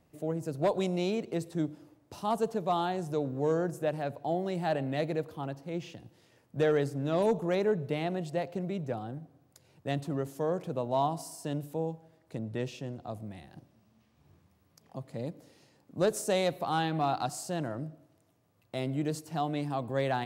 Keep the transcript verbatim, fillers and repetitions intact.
For he says, what we need is to positivize the words that have only had a negative connotation. There is no greater damage that can be done than to refer to the lost, sinful condition of man. Okay, let's say if I'm a, a sinner and you just tell me how great I